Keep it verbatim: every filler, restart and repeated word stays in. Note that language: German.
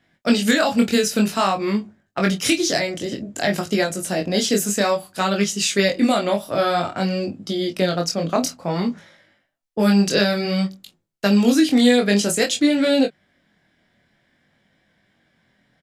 Und ich will auch eine P S fünf haben, aber die kriege ich eigentlich einfach die ganze Zeit nicht. Es ist ja auch gerade richtig schwer, immer noch äh, an die Generation ranzukommen. Und ähm, dann muss ich mir, wenn ich das jetzt spielen will,